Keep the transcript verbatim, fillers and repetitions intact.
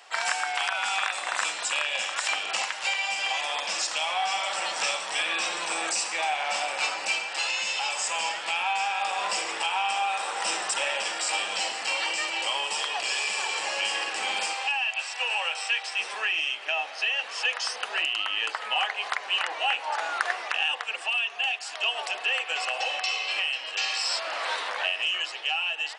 six three is marking for Peter White. Now we're going to find next Dalton Davis, a home from Kansas. And here's a guy this